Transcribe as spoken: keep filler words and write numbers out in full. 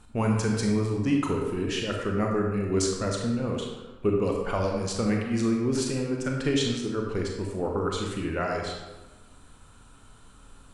One tempting little decoy fish after another may whisk past her nose, but both palate and stomach easily withstand the temptations that are placed before her surfeited eyes.